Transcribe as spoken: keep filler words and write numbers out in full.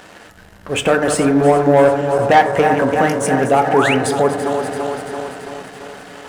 We're starting to see more and more back pain complaints in the doctors and the sports.